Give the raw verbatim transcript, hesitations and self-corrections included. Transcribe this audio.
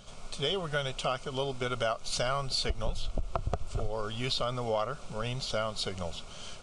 Today we're going to talk a little bit about sound signals for use on the water, marine sound signals.